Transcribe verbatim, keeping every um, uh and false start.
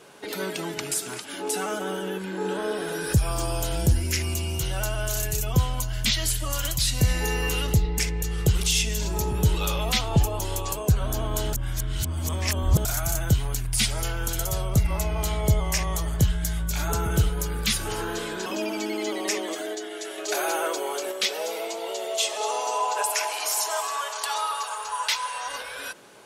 Girl, don't waste my time, no party. I don't just wanna chill with you. Oh, no. Oh, I wanna turn up on. I wanna turn on. I wanna let you. That's the least I'ma do.